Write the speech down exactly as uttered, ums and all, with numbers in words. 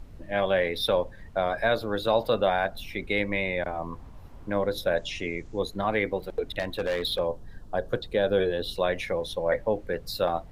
L A. So uh, as a result of that, she gave me um, notice that she was not able to attend today. So I put together this slideshow. So I hope it's uh,